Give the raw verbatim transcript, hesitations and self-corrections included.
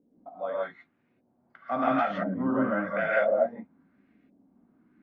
Like, I'm not trying to ruin or anything like that, but I think